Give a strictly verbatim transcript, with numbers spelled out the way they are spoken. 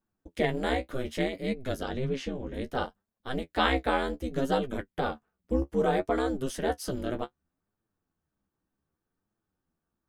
केन्नाय खंयचेय एक गजालेविशीं उलयता, आनी कांय काळान ती गजाल घडटा, पूण पुरायपणान दुसऱ्याच संदर्भांत